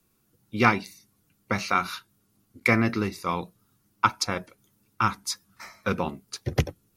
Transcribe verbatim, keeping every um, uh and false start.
Iaith, bellach, genedlaethol, ateb at y bont.